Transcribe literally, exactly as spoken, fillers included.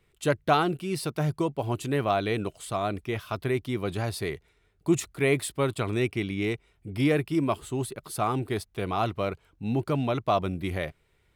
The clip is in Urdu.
چٹان کی سطح کو پہنچنے والے نقصان کے خطرے کی وجہ سے کچھ کریگس پر چڑھنے کے لیے گیئر کی مخصوص اقسام کے استعمال پر مکمل پابندی ہے۔